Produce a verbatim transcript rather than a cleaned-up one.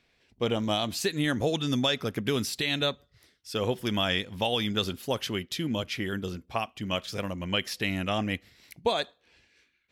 But I'm, uh, I'm sitting here, I'm holding the mic like I'm doing stand-up. So hopefully my volume doesn't fluctuate too much here and doesn't pop too much because I don't have my mic stand on me. But